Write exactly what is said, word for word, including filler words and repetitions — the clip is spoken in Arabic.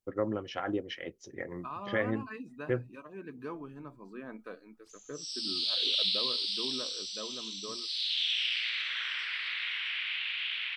الرمله مش عاليه مش عادي يعني، اه ولا فاهم. عايز ده يا راجل، الجو هنا فظيع. انت انت سافرت ال- الدو- الدولة الدولة من دول